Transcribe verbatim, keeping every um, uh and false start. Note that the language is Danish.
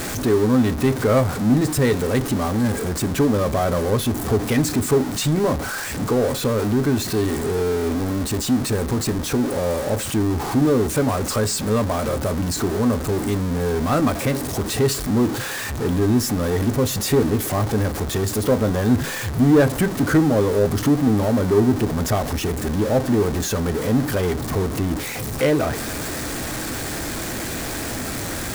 Det er underligt. Det gør mildt talt rigtig mange T V to-medarbejdere også på ganske få timer. I går så lykkedes det øh, nogle initiativtagere på T V to at opstøve et hundrede og femoghalvtreds medarbejdere, der ville skrive under på en øh, meget markant protest mod øh, ledelsen. Og jeg kan lige prøve at citere lidt fra den her protest. Der står blandt andet: vi er dybt bekymrede over beslutningen om at lukke dokumentarprojektet. Vi oplever det som et angreb på det aller